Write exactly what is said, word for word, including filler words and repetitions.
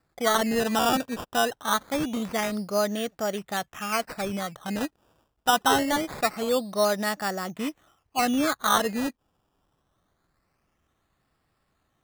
निर्माण स्थल आफै डिजाइन गर्ने तरिका थाहा छैन भने तपाईलाई सहयोग गर्नका लागि अन्य आरभी